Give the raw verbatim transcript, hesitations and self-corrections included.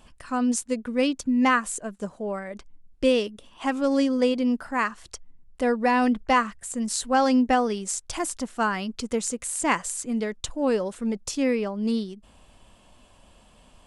comes the great mass of the horde, big, heavily laden craft, their round backs and swelling bellies testifying to their success in their toil for material need.